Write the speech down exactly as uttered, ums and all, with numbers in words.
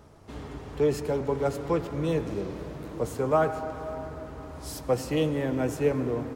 То есть как бы Господь медлил посылать спасение на землю.